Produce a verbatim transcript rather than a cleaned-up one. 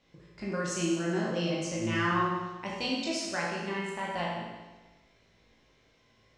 conversing remotely. And so now I think just recognize that that